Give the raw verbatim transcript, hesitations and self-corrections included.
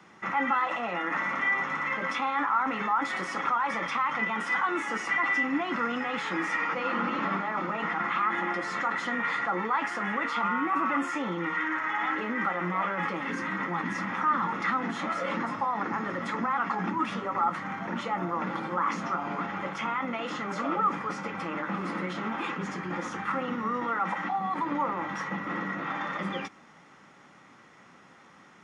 And by air, the Tan Army launched a surprise attack against unsuspecting neighboring nations. They leave in their wake a path of destruction, the likes of which have never been seen. In but a matter of days, once proud townships have fallen under the tyrannical boot heel of General Plastro, the Tan Nation's ruthless dictator whose vision is to be the supreme ruler of all the world. As the